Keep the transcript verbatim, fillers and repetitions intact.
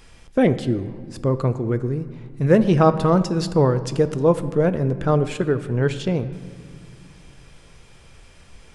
"Thank you," spoke Uncle Wiggily, and then he hopped on to the store to get the loaf of bread and the pound of sugar for Nurse Jane.